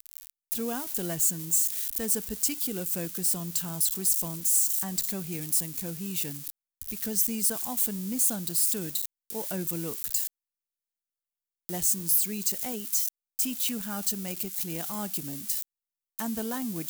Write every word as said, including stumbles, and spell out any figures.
Throughout the lessons, there's a particular focus on task response and coherence and cohesion, because these are often misunderstood or overlooked. Lessons three to eight teach you how to make a clear argument, and the language